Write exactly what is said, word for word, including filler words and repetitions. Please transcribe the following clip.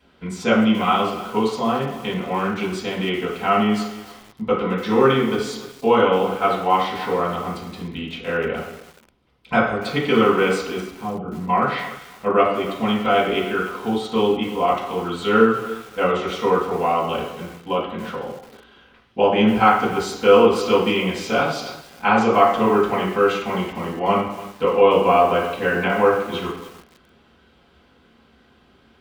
and seventy miles of coastline in Orange and San Diego counties, but the majority of this oil has washed ashore in the Huntington Beach area. At particular risk is Talbert Marsh, a roughly twenty-five acre coastal ecological reserve that was restored for wildlife and flood control. While the impact of the spill is still being assessed, as of October twenty-first, twenty twenty-one, the Oil Wildlife Care Network is re-